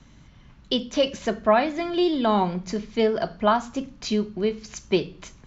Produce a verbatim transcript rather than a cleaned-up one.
It takes surprisingly long to fill a plastic tube with spit.